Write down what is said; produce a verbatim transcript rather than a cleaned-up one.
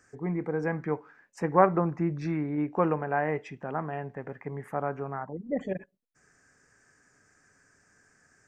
Quindi, per esempio, se guardo un T G, quello me la eccita la mente perché mi fa ragionare. Invece,